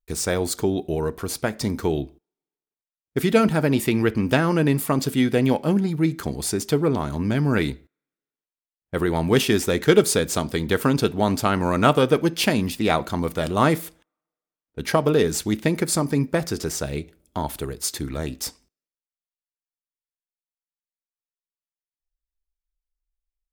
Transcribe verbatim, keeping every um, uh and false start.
a sales call or a prospecting call. If you don't have anything written down and in front of you, then your only recourse is to rely on memory. Everyone wishes they could have said something different at one time or another that would change the outcome of their life. The trouble is, we think of something better to say after it's too late.